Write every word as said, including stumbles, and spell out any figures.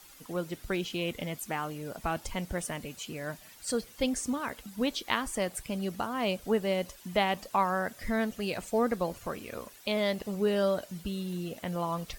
will depreciate in its value about ten percent each year. So think smart. Which assets can you buy with it that are currently affordable for you and will be in long